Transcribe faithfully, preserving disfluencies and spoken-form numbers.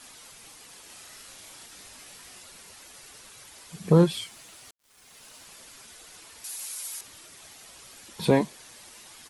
Pois, sim.